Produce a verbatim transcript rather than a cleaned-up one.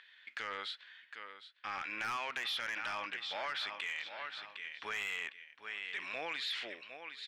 Because, because uh, now they're shutting down the bars again. But the mall is full.